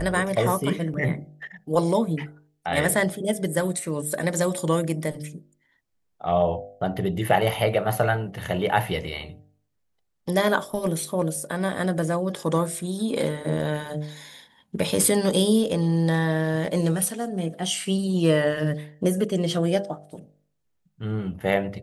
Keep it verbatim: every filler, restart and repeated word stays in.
انا بعمل حركه بتحسي؟ حلوه يعني، والله. يعني ايوه. مثلا في ناس بتزود في رز، انا بزود خضار جدا فيه. اه، فانت بتضيف عليه حاجة مثلا تخليه افيد يعني. لا لا خالص خالص، انا انا بزود خضار فيه، آه، بحيث انه ايه، ان آه، ان مثلا ما يبقاش فيه آه، نسبه النشويات اكتر. امم فهمت.